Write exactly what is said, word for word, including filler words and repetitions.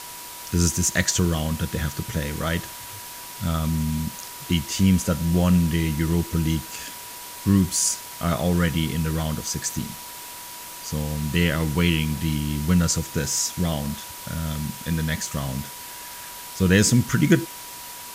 this is this extra round that they have to play, right? Um, the teams that won the Europa League groups are already in the round of sixteen. So they are waiting the winners of this round um, in the next round. So there's some pretty good